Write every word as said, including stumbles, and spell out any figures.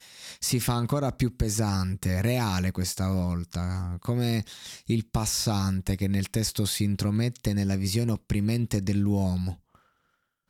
si fa ancora più pesante, reale questa volta, come il passante che nel testo si intromette nella visione opprimente dell'uomo.